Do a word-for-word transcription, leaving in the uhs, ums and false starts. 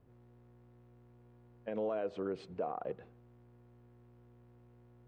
and Lazarus died.